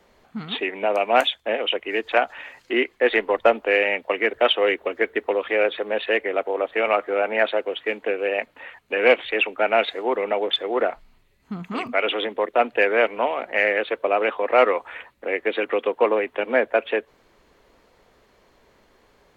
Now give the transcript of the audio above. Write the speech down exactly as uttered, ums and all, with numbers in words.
uh-huh. sin nada más, ¿eh? Osakidetza, y es importante en cualquier caso y cualquier tipología de S M S que la población o la ciudadanía sea consciente de, de ver si es un canal seguro, una web segura. Uh-huh. Y para eso es importante ver, ¿no? Eh, ese palabrejo raro, eh, que es el protocolo de Internet, H